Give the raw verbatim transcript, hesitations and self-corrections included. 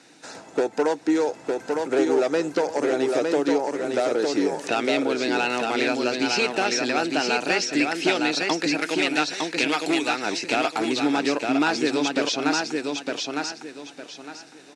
o propio, o propio reglamento organizatorio da residencia. También vuelven a la normalidad las visitas, se levantan las restricciones, aunque se recomienda que no acudan a visitar al mismo mayor más de dos personas.